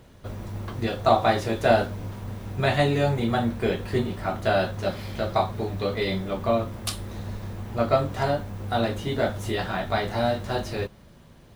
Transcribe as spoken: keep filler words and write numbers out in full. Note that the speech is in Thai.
เดี๋ยวต่อไปเชิญจะไม่ให้เรื่องนี้มันเกิดขึ้นอีกครับจะจะจะปรับปรุงตัวเองแล้วก็แล้วก็ถ้าอะไรที่แบบเสียหายไปถ้าถ้าเชิญ